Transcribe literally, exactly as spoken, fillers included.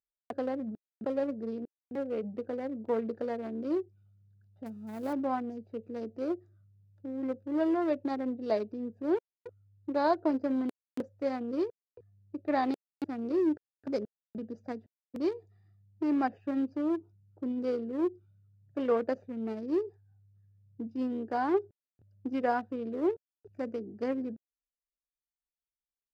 Colour, blue colour, green colour, red colour, gold colour అండి. చాలా బాగున్నాయి చెట్లు అయితే. పూల పూలల్లో పెట్టినారండి లైటింగ్స్. ఇంకా కొంచెం వస్తే అండి ఇక్కడ అండి చూపిస్తా చూడండి. ఈ మష్రూమ్స్, కుందేళ్ళు, లోటస్లు ఉన్నాయి, జింక, జిరాఫీలు ఇట్లా దగ్గర